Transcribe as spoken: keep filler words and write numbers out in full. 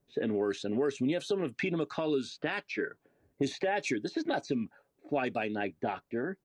and worse and worse. When you have someone of Peter McCullough's stature, his stature, this is not some fly-by-night doctor.